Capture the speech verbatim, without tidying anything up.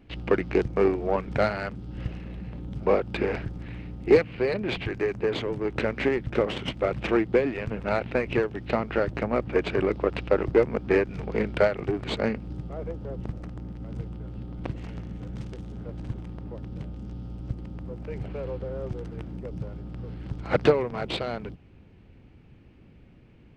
pretty good move one time. But uh, if the industry did this over the country, it'd cost us about three billion dollars, and I think every contract come up, they'd say, look what the federal government did, and we're entitled to do the same. I think that's right. I think that's right. When things settle down, then they get that. I told them I'd signed it.